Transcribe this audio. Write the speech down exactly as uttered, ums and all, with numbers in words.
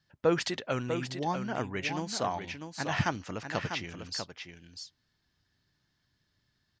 boasted only boasted one only original one song original and a handful of, and cover, a handful tunes. of cover tunes.